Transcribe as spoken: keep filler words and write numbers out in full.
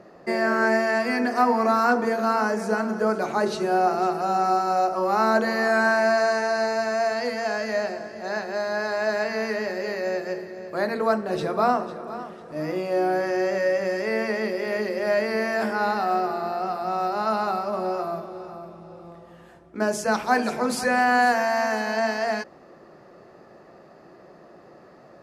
أورى بغازا ذو الحشاء واري وين الونة شباب؟ مسح الحسين